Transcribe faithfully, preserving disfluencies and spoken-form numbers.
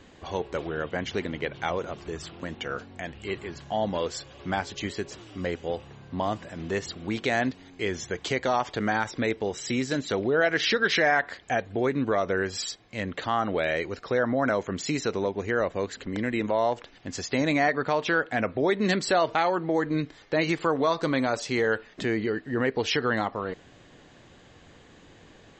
hope that we're eventually going to get out of this winter, and it is almost Massachusetts Maple Month, and this weekend is the kickoff to Mass Maple season. So we're at a Sugar Shack at Boyden Brothers in Conway with Claire Morneau from CISA, the local hero, folks, community involved in sustaining agriculture, and a Boyden himself, Howard Boyden. Thank you for welcoming us here to your, your maple sugaring operation.